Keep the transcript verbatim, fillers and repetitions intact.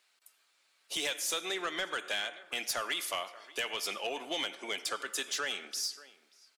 He had suddenly remembered that, in Tarifa, there was an old woman who interpreted dreams.